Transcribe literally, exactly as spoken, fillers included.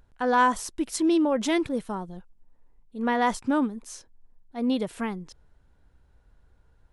Alas, speak to me more gently, father. In my last moments, I need a friend.